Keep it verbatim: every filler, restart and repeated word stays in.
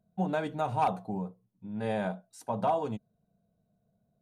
навіть на гадку не спадало